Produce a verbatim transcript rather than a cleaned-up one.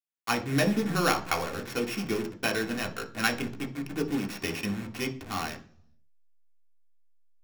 I've mended her up, however, so she goes better than ever, and I can take you to the police station in jig time.